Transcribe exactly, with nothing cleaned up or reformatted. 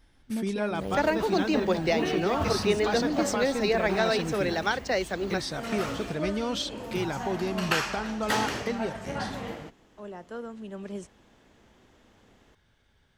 Fila la parte arrancó con tiempo este año, ¿no? Porque en el dos mil diecinueve se había arrancado ahí sobre la marcha esa misma... Desafío a los extremeños que la apoyen votándola el viernes. Hola a todos, mi nombre es...